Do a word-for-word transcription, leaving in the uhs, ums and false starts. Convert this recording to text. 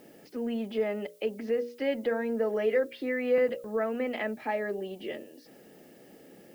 legion existed during the later period Roman Empire legions.